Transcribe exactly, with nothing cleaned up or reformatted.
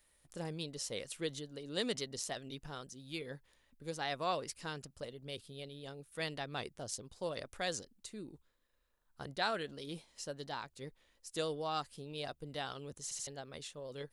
that I mean to say it's rigidly limited to seventy pounds a year, because I have always contemplated making any young friend I might thus employ a present, too. Undoubtedly, said the doctor, still walking me up and down with his hand on my shoulder,